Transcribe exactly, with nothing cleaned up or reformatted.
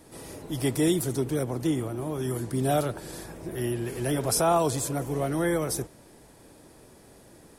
Y que quede infraestructura deportiva, ¿no? Digo, el Pinar el, el año pasado se hizo una curva nueva, se